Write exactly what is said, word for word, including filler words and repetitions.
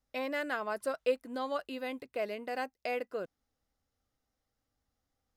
ऍना नांवाचो एक नवो इव्हँट कॅलेंडरांत ऍड कर